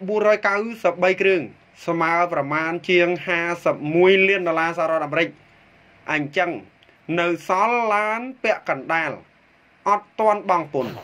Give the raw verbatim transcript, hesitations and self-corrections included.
buôn roi cao sập bay kêu Sma và man chiêng ha sập mùi liên đô la sao đàm rịch anh chăng nơi xó lán bẹ cẩn đàn ọt toan bằng bùn